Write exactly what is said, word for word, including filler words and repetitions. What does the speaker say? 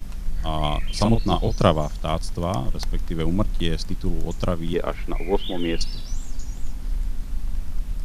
A samotná otrava vtáctva, respektíve úmrtie z titulu otravy, je až na ôsmom mieste.